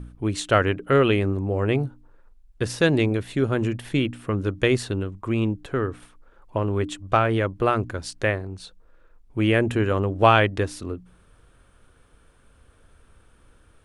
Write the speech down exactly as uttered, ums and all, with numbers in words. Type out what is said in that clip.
We started early in the morning, ascending a few hundred feet from the basin of green turf on which Bahia Blanca stands. We entered on a wide, desolate